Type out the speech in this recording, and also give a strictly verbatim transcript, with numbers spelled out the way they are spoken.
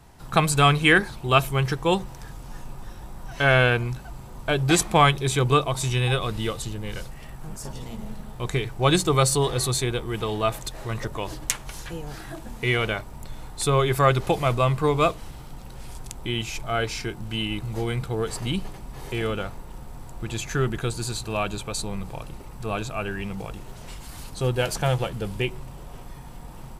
comes down here, left ventricle, and at this point, is your blood oxygenated or deoxygenated? Oxygenated. Okay, what is the vessel associated with the left ventricle? Aorta. Aorta. So if I were to poke my blunt probe up, I should be going towards the aorta, which is true because this is the largest vessel in the body, the largest artery in the body. So that's kind of like the big